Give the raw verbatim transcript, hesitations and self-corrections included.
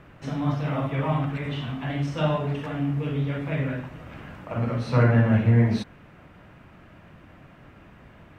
It's a monster of your own creation, and if so, which one will be your favorite? I'm, I'm sorry, man, my hearing's